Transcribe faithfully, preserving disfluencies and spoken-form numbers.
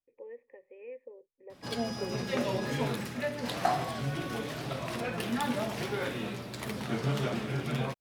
tipo de escasez o la que